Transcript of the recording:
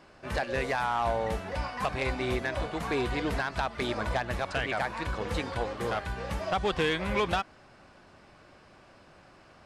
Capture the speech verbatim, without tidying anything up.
จัดเรือยาวประเพณีนั้นทุกๆปีที่ลุ่มน้ำตาปีเหมือนกันนะครับมีการขึ้นโขนชิงธงด้วยถ้าพูดถึงลุ่มน้ำ